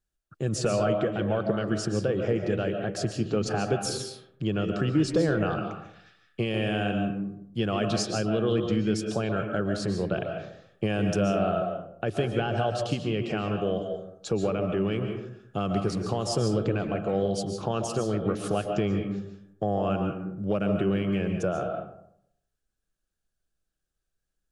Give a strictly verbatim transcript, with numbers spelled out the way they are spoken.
And so I, I mark them every single day. Hey, did I execute those habits, you know, the previous day or not? And, you know, I just, I literally do this planner every single day. And uh, I think that helps keep me accountable to what I'm doing um, because I'm constantly looking at my goals. I'm constantly reflecting on what I'm doing. And, uh,